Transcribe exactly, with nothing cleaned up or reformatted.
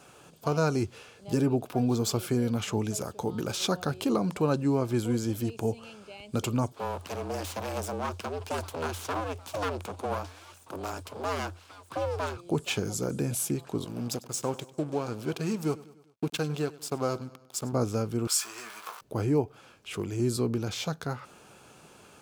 Fadhali jaribu kupunguza usafiri na shughuli zako. Bila shaka kila mtu anajua vizuizi vipo, na tunapokaribia sherehe za mwaka mpya tunashauri kila mtu kuwa kwa bahati mbaya kuimba, kucheza densi, kuzungumza kwa sauti kubwa, vyote hivyo huchangia kusambaza virusi hivi. Kwa hiyo shughuli hizo bila shaka